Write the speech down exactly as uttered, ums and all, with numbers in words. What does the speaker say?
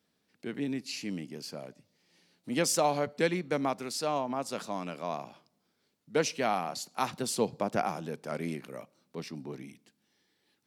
ببینید چی میگه سعدی. میگه صاحب دلی به مدرسه آمد ز خانقاه، بشکست عهد صحبت اهل طریق را، باشون برید.